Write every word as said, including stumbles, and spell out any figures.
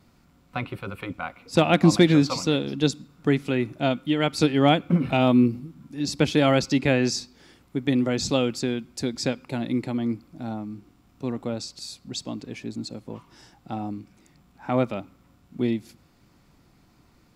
Thank you for the feedback. So I can I'll speak to sure this just, uh, just briefly. Uh, you're absolutely right. Um, especially our S D Ks, we've been very slow to, to accept kind of incoming um, pull requests, respond to issues, and so forth. Um, however, we've